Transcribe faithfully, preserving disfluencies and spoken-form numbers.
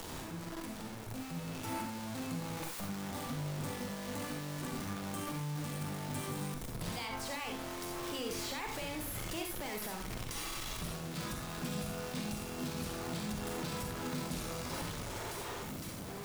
That's right. He sharpens his pencil.